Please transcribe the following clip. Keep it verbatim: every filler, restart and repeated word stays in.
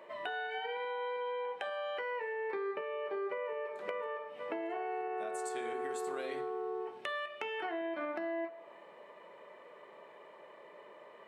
That's two. Here's three.